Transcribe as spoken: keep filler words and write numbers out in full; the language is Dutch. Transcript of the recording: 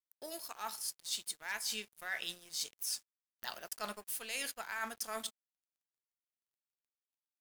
ongeacht de situatie waarin je zit. Nou, dat kan ik ook volledig beamen trouwens.